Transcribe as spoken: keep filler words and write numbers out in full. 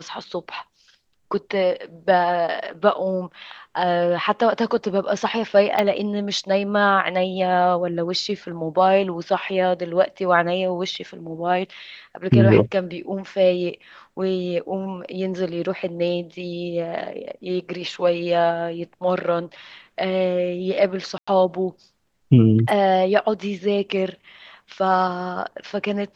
بصحى الصبح كنت ب... بقوم. آه، حتى وقتها كنت ببقى صاحية فايقة لأن مش نايمة عينيا ولا وشي في الموبايل، وصاحية دلوقتي وعينيا ووشي في الموبايل. قبل كده الواحد بالظبط. كان بيقوم فايق ويقوم ينزل يروح النادي، آه، يجري شوية، يتمرن، آه، يقابل صحابه، مم. آه، يقعد يذاكر. ف... فكانت